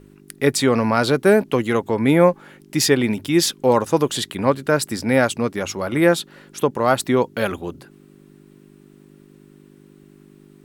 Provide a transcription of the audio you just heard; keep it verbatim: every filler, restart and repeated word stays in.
Έτσι ονομάζεται το γυροκομείο της ελληνικής ορθόδοξης κοινότητας της Νέας Νότιας Ουαλίας στο προάστιο Elwood.